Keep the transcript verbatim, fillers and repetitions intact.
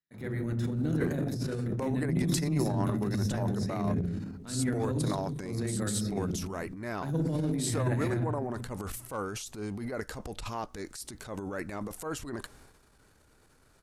Back everyone to another episode. But we're going to continue on, and we're going to talk about sports and all things sports right now. So really what I want to cover first, uh, we got a couple topics to cover right now, but first we're going to